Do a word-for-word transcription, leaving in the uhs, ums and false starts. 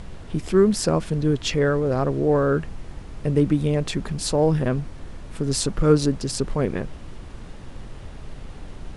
He threw himself into a chair without a word, and they began to console him for the supposed disappointment.